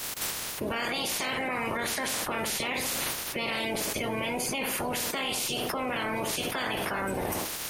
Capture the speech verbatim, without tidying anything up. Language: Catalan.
Va deixar nombrosos concerts per a instruments de fusta així com la música de cambra.